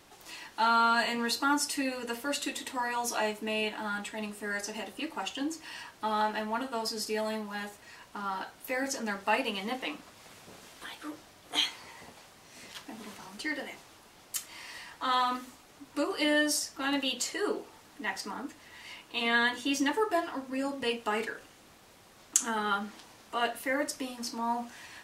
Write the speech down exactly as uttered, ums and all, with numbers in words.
Uh, in response to the first two tutorials I've made on training ferrets, I've had a few questions, um, and one of those is dealing with uh, ferrets and their biting and nipping. My little volunteer today. Um, Boo is going to be two next month, and he's never been a real big biter. Um, but ferrets, being small